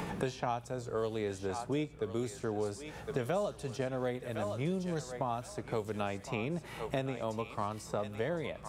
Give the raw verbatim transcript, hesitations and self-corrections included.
The shots as early as this week, the booster was developed to generate an immune response to COVID nineteen and the Omicron subvariant.